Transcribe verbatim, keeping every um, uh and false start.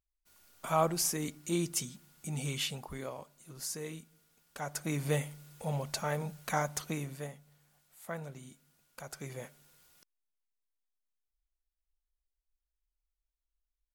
How to say eighty in Haitian Creole? You'll say quatre-vingts. One more time, quatre-vingts. Finally, quatre-vingts.